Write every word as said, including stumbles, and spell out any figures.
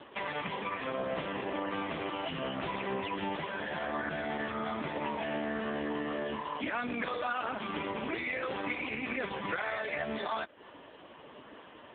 Young Realty, Australian